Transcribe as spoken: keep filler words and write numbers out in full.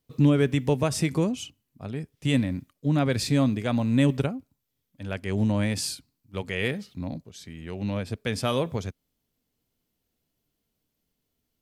nueve tipos básicos, ¿vale? Tienen una versión, digamos, neutra, en la que uno es lo que es, ¿no? Pues si uno es pensador, pues